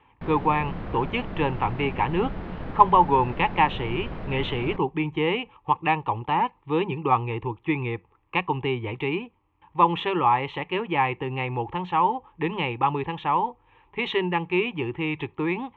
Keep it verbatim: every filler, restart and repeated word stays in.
cơ quan, tổ chức trên phạm vi cả nước, không bao gồm các ca sĩ, nghệ sĩ thuộc biên chế hoặc đang cộng tác với những đoàn nghệ thuật chuyên nghiệp, các công ty giải trí. Vòng sơ loại sẽ kéo dài từ ngày một tháng sáu đến ngày ba mươi tháng sáu. Thí sinh đăng ký dự thi trực tuyến